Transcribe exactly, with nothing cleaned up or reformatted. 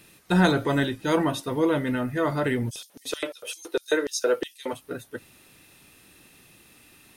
Tähelepanelik ja armastav olemine on hea harjumus, mis aitab suhte tervisele pikemas perspektiivis.